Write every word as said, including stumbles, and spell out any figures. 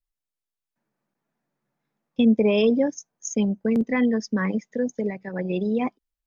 Entre ellos se encuentran los maestros de la caballería y la infantería.